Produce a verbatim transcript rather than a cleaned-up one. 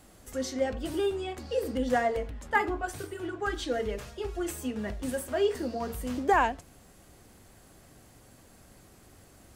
Слышали объявление и сбежали. Так бы поступил любой человек, импульсивно, из-за своих эмоций. Да.